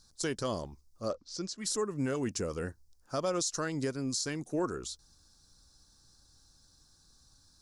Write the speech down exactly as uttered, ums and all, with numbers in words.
Say, Tom, uh, since we sort of know each other, how about us try and get in the same quarters?